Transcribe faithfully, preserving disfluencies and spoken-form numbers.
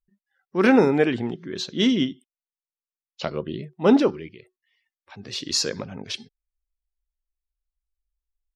우리는 은혜를 힘입기 위해서 이 작업이 먼저 우리에게 반드시 있어야만 하는 것입니다.